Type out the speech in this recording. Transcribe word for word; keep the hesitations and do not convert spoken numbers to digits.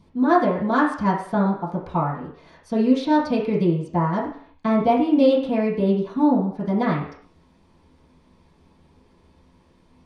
Mother must have some of the party, so you shall take her these, Bab, and Betty may carry baby home for the night.